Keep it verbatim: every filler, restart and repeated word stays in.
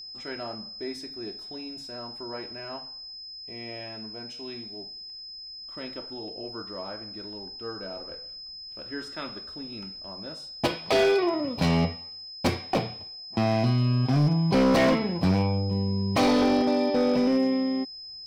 Concentrate on basically a clean sound for right now, and eventually we'll crank up a little overdrive and get a little dirt out of it. But here's kind of the clean on this.